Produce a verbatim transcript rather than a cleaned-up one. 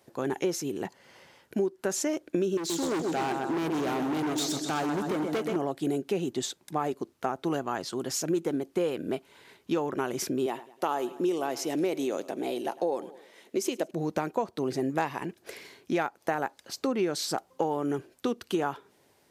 esillä. Mutta se, mihin suuntaan media on menossa tai miten teknologinen kehitys vaikuttaa tulevaisuudessa, miten me teemme journalismia tai millaisia medioita meillä on, niin siitä puhutaan kohtuullisen vähän. Ja täällä studiossa on tutkija